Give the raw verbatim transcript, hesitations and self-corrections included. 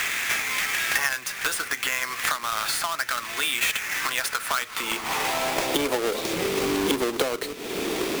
And this is the game from uh, Sonic Unleashed, when he has to fight the evil, evil dog.